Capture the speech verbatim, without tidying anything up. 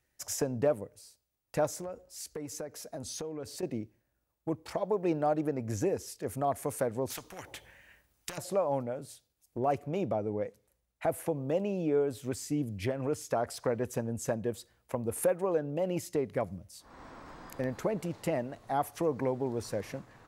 endeavors, Tesla, SpaceX, and SolarCity would probably not even exist if not for federal support. Tesla owners, like me, by the way, have for many years received generous tax credits and incentives from the federal and many state governments. And in twenty ten, after a global recession,